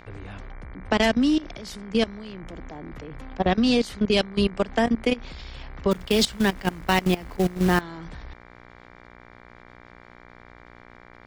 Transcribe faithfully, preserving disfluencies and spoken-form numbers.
Para mí es un día muy importante. Para mí es un día muy importante porque es una campaña con una